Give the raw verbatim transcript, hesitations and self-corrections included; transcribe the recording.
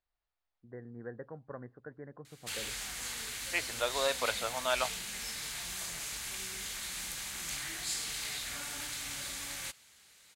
del nivel de compromiso que él tiene con sus papeles. Sí, sin duda, y por eso es uno de los...